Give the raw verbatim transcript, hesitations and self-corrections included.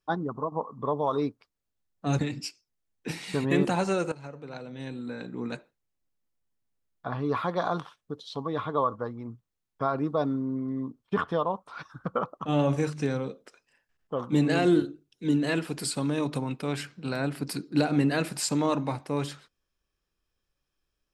ثانية، برافو برافو عليك. اه ماشي. امتى تمام. حصلت الحرب العالمية ال- الأولى؟ آه، هي حاجة ألف وتسعمية حاجة وأربعين تقريبا. في اختيارات؟ اه في اختيارات. طب من قول. ال من ألف وتسعمية وتمنتاشر ل ألف وت... لا من ألف وتسعمية وأربعتاشر